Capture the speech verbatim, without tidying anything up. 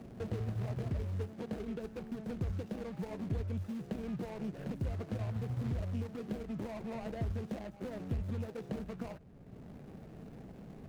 Und wenn die Tage echt ist, dann hindert der Fußball auf der Führungswagen, Work M Cs gehen Boden. Ich selber glauben, dass die Nerven nur bloß Boden brauchen, Alter, ist ein Scheiß, kannst du mir nicht als Film verkaufen.